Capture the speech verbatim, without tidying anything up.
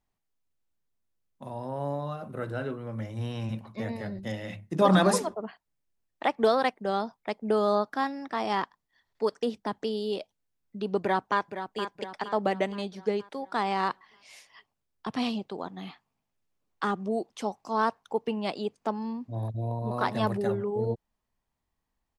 Oh, brojolnya dua puluh lima Mei. Oke, oke, Hmm. oke. Itu warna Baju apa kamu sih? apa? Ragdoll, ragdoll. Ragdoll kan kayak putih tapi di beberapa titik atau badannya juga itu kayak apa ya itu warnanya? Abu, coklat, kupingnya hitam, Oh, mukanya bulu. campur-campur.